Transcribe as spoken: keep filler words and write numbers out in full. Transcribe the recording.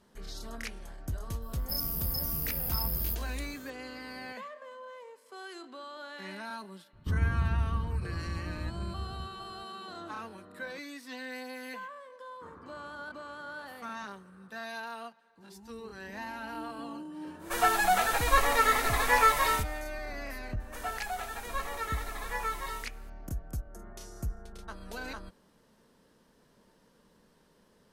Show me that door. I was waving, I've been waiting for you, boy. And I was drowning. Ooh. I went crazy. Found out that's the way out. I'm waiting.